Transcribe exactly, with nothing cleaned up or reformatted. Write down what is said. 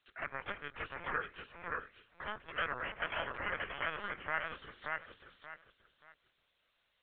Complementary and alternative analysis practices.